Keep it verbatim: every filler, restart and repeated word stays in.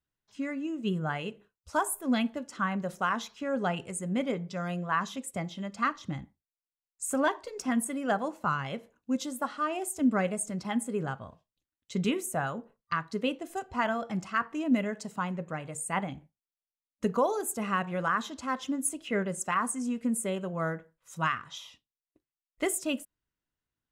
Cure U V light, plus the length of time the Flash Cure light is emitted during lash extension attachment. Select Intensity Level five, which is the highest and brightest intensity level. To do so, activate the foot pedal and tap the emitter to find the brightest setting. The goal is to have your lash attachment secured as fast as you can say the word flash. This takes